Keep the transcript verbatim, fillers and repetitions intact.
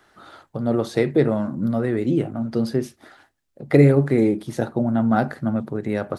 o no lo sé, pero no debería, ¿no? Entonces, creo que quizás con una Mac no me podría pasar.